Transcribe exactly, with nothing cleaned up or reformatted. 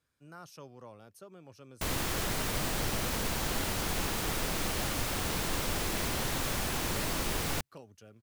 naszą rolę, co my możemy zrobić. Coachem.